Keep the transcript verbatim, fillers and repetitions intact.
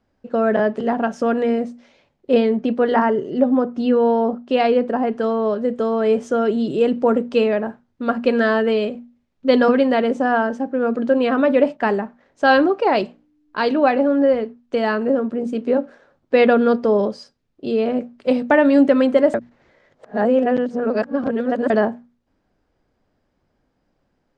¿verdad? Las razones, en tipo la, los motivos que hay detrás de todo, de todo eso y, y el por qué, ¿verdad? Más que nada de, de no brindar esa, esa primera oportunidad a mayor escala. Sabemos que hay, hay lugares donde te dan desde un principio, pero no todos. Y es, es para mí un tema interesante, ¿verdad? Y la relación con las hormonas, ¿verdad?